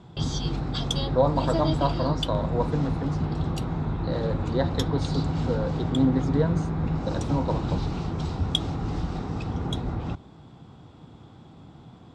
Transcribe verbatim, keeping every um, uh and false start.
اللي هو المهرجان بتاع فرنسا هو فيلم فرنسي آه بيحكي قصة آه اتنين ليزبيانز في ألفين وتلتاشر.